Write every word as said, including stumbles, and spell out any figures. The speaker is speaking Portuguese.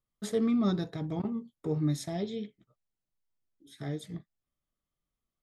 Você me manda, tá bom? Por mensagem, no site.